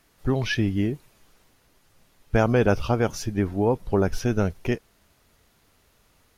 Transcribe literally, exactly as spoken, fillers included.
Planchéier permet la traversée des voies pour l'accès d'un quai.